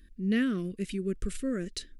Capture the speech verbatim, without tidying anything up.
Now, if you would prefer it,